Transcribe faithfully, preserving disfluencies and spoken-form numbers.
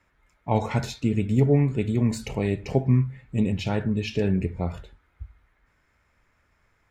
Auch hat die Regierung regierungstreue Truppen in entscheidende Stellen gebracht.